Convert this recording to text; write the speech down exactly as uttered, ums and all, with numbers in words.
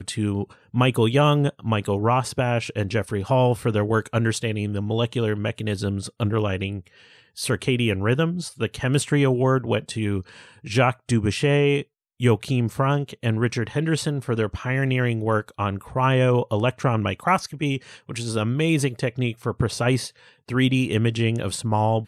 to Michael Young, Michael Rosbash, and Jeffrey Hall for their work understanding the molecular mechanisms underlying circadian rhythms. The chemistry award went to Jacques Dubochet, Joachim Frank, and Richard Henderson for their pioneering work on cryo-electron microscopy, which is an amazing technique for precise three D imaging of small